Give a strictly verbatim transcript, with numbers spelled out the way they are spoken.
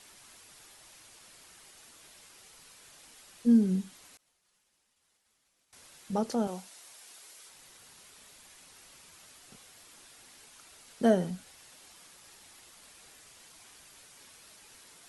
음, 맞아요. 네.